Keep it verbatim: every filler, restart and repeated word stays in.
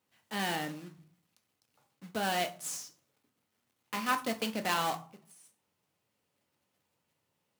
Um, but I have to think about, it's